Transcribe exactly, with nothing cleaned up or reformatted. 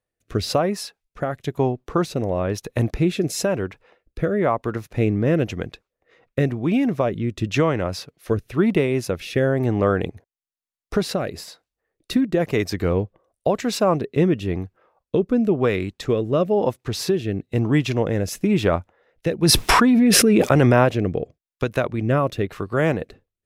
Precise, practical, personalized, and patient-centered perioperative pain management. And we invite you to join us for three days of sharing and learning. Precise. Two decades ago, ultrasound imaging opened the way to a level of precision in regional anesthesia that was previously unimaginable, but that we now take for granted.